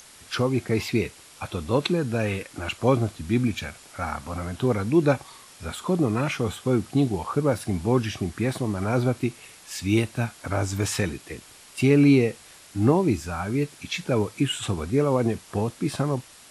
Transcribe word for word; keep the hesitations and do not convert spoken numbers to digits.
čovjeka i svijet, a to dotle da je naš poznati bibličar Fra Bonaventura Duda za shodno našao svoju knjigu o hrvatskim božićnim pjesmama nazvati Svijeta razveselitelj. Cijeli je Novi Zavjet i čitavo Isusovo djelovanje potpisano